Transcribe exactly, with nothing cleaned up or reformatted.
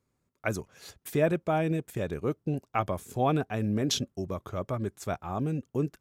Also Pferdebeine, Pferderücken, aber vorne ein Menschenoberkörper mit zwei Armen und